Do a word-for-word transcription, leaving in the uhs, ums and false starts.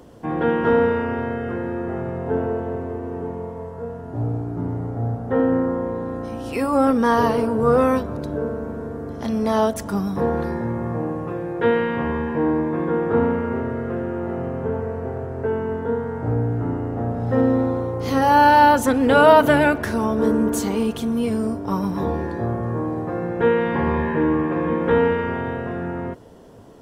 You were my world, and now it's gone. Has another come and taken you on?